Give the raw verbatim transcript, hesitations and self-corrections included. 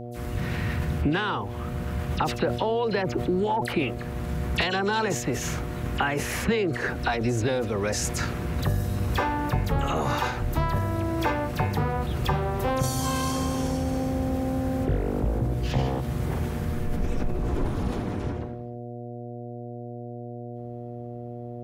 Now, after all that walking and analysis, I think I deserve a rest. Oh.